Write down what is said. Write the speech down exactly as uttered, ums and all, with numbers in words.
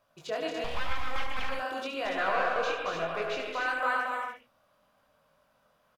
विचारली ती. तुजी येणावळ अशी अनपेक्षीतपणान वाडली.